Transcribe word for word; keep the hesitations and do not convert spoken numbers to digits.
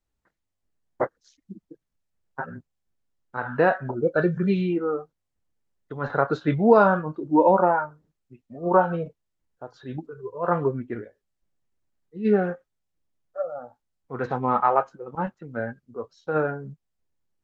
Ada, gue lihat ada grill. Cuma seratus ribuan untuk dua orang. Murah nih. Seratus ribu ke dua orang gue mikir ya. Iya. Udah sama alat segala macem kan. Gue pesen.